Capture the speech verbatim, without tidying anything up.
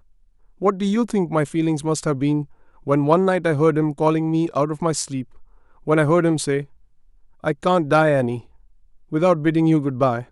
What do you think my feelings must have been when one night I heard him calling me out of my sleep, when I heard him say, "I can't die, Annie," without bidding you goodbye?